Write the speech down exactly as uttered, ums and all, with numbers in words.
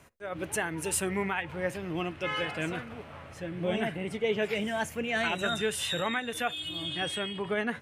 अब चाहिँ हामी चाहिँ शम्भुमा आइपुगेका छौँ वान अफ द बेस्ट होइन शम्भु होइन धेरै छिटो आइसक्यो होइन आज पनि आज जो रमाइलो छ यहाँ शम्भुको होइन